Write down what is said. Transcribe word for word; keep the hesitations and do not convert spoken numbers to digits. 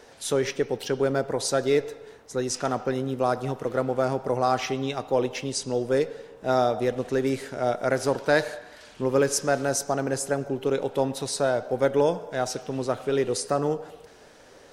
Co ještě potřebujeme prosadit z hlediska naplnění vládního programového prohlášení a koaliční smlouvy v jednotlivých rezortech. Mluvili jsme dnes s panem ministrem kultury o tom, co se povedlo, a já se k tomu za chvíli dostanu.